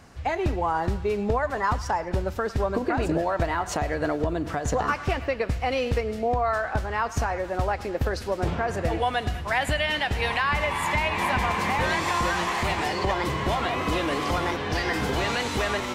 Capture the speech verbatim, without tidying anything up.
anyone being more of an outsider than the first woman Who can president. be more of an outsider than a woman president? Well, I can't think of anything more of an outsider than electing the first woman president. A woman president of the United States of America. Women, women, women, women, women, women, women, women, women.